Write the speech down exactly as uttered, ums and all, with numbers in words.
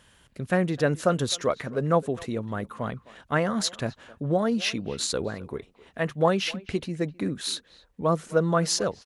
Confounded and thunderstruck at the novelty of my crime, I asked her why she was so angry, and why she pitied the goose rather than myself.